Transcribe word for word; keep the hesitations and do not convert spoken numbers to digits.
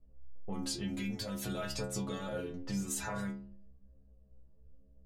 Und im Gegenteil, vielleicht hat sogar äh, dieses Harak